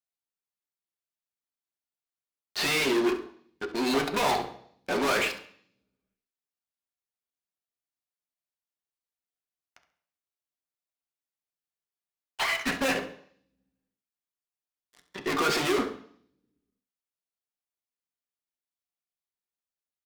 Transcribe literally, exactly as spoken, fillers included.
Sim, muito bom. Eu gosto. E conseguiu?